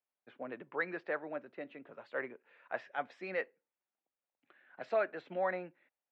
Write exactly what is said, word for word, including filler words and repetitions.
Just wanted to bring this to everyone's attention because I started. I, I've seen it. I saw it this morning,